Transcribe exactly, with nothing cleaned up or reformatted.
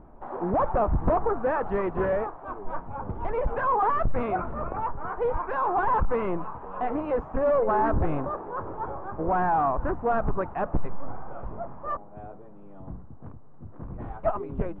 What the fuck was that, J J? And he's still laughing. He's still laughing. And he is still laughing. Wow, this laugh is like epic. I don't have any, um, got me, J J.